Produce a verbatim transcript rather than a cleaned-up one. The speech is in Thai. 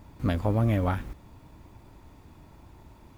หมายความว่าไงวะ